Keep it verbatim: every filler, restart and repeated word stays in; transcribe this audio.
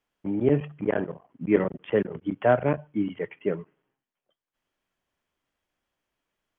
Niñez, piano, violonchelo, guitarra y dirección.